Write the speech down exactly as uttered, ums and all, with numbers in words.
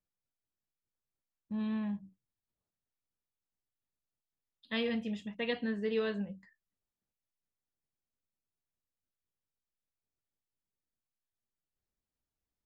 امم. ايوه، انتي مش محتاجة تنزلي وزنك.